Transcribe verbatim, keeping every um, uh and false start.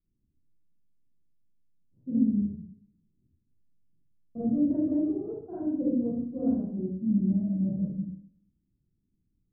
Sim. Pode ser até que eu gostasse desse outro lado, assim, né? Mas assim,